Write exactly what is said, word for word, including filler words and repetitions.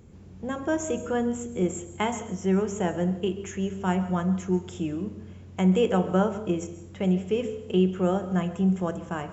Number sequence is S zero seven eight three five one two Q and date of birth is twenty fifth April nineteen forty five.